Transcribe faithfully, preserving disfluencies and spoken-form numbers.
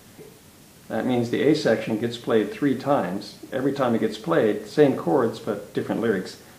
That means the A section gets played three times. Every time it gets played, same chords but different lyrics.